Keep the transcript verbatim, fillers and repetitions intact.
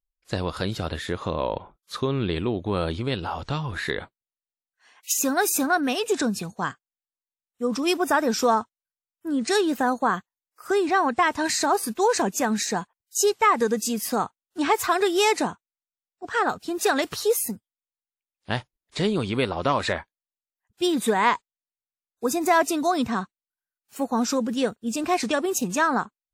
在我很小的时候，村里路过一位老道士。行了行了，没句正经话，有主意不早点说。你这一番话可以让我大唐少死多少将士，积大德的计策，你还藏着掖着，不怕老天降雷劈死你。哎，真有一位老道士。闭嘴，我现在要进宫一趟，父皇说不定已经开始调兵遣将了，